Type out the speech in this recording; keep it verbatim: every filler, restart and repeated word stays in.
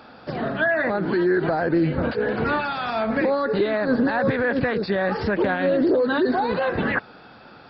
One for you, baby. Oh, yeah, happy birthday, Jess. Okay.